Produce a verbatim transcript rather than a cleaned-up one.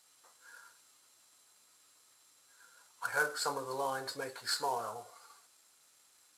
I hope some of the lines make you smile.